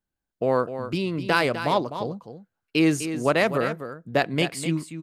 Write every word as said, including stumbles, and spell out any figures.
or being diabolical is whatever that makes you